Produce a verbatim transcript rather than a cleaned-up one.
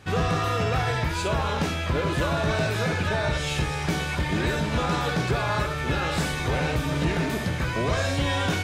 The lights on, there's always a catch. In the darkness, when you, when you